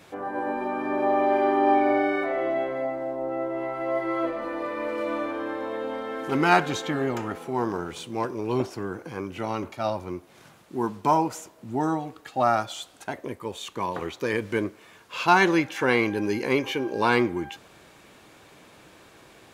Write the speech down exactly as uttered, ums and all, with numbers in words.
The magisterial reformers, Martin Luther and John Calvin, were both world-class technical scholars. They had been highly trained in the ancient language